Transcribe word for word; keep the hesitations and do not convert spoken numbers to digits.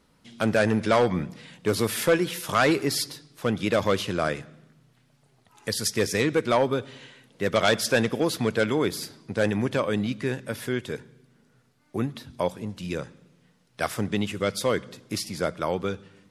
an deinen Glauben, der so völlig frei ist von jeder Heuchelei. Es ist derselbe Glaube, der bereits deine Großmutter Lois und deine Mutter Eunike erfüllte. Und auch in dir. Davon bin ich überzeugt, ist dieser Glaube